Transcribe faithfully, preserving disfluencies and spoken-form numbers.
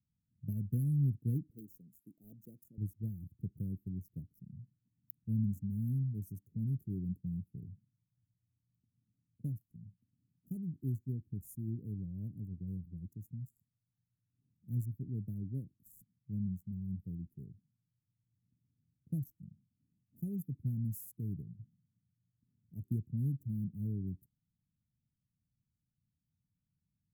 by bearing with great patience the objects of his wrath prepared for destruction. Romans nine, verses twenty-two and twenty-three. Question. How did Israel pursue a law as a way of righteousness? As if it were by works. Romans nine, thirty-two. Question. How is the promise stated? At the appointed time I will return.